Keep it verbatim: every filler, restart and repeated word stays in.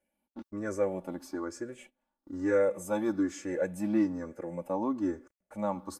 Меня зовут Алексей Васильевич. Я заведующий отделением травматологии. К нам поступил